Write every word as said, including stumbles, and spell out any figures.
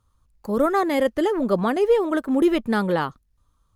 Corona நேரத்துல உங்க மனைவி உங்களுக்கு முடி வெட்டுனாங்களா?